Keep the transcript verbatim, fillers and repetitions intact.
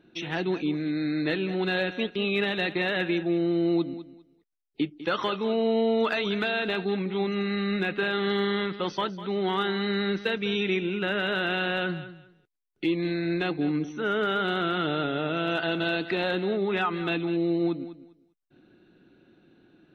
يشهد إن المنافقين لكاذبون اتخذوا أيمانهم جنة فصدوا عن سبيل الله إنهم ساء ما كانوا يعملون